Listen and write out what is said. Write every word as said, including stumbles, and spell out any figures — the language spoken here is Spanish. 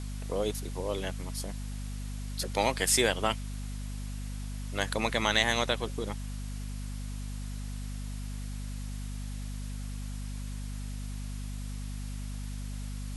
Roy, frijoles, no sé. Supongo que sí, ¿verdad? No es como que manejan otra cultura.